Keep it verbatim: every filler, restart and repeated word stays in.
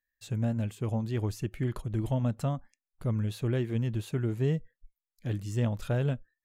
Ce même, elles se rendirent au sépulcre de grand matin, comme le soleil venait de se lever. Elles disaient entre elles,